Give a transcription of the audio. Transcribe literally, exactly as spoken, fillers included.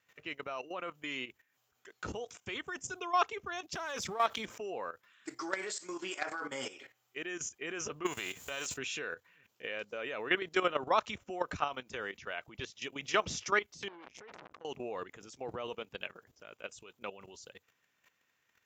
talking about one of the cult favorites in the Rocky franchise, Rocky four. The greatest movie ever made. It is It is a movie, that is for sure. And, uh, yeah, we're going to be doing a Rocky four commentary track. We just we jump straight to, straight to the Cold War because it's more relevant than ever. So that's what no one will say.